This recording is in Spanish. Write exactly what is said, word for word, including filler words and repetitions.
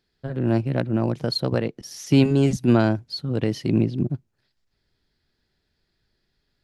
Darle una girar una vuelta sobre sí misma, sobre sí misma.